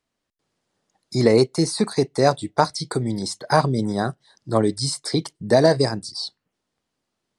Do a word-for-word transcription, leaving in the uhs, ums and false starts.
Il a été secrétaire du Parti communiste arménien dans le district d'Alaverdi.